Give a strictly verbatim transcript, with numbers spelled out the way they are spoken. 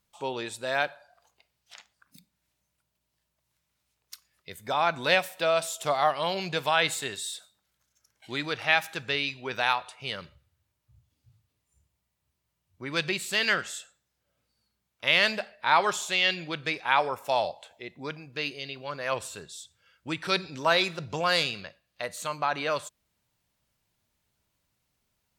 gospel is that if God left us to our own devices, we would have to be without Him. We would be sinners, and our sin would be our fault. It wouldn't be anyone else's. We couldn't lay the blame at somebody else.